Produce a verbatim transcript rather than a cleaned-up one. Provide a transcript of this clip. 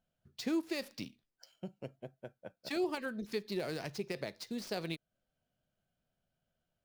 two fifty. two hundred fifty dollars. I take that back. two seventy.